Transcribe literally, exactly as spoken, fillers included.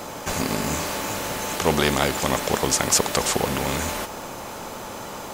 problémájuk van, akkor hozzánk szoktak fordulni.